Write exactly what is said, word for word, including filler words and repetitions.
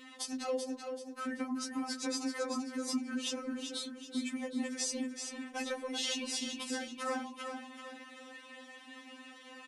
Her lungs lost just as well as see her shoulders, which we had never seen, and a voice she seemed very proud.